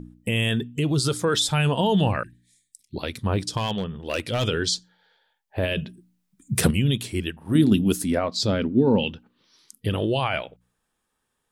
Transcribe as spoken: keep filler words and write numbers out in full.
And it was the first time Omar, like Mike Tomlin, like others, had communicated really with the outside world in a while.